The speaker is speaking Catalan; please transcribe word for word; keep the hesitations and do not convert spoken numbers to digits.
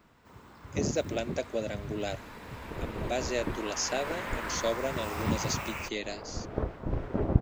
És de planta quadrangular, amb base atolassada on s'obren algunes espitlleres.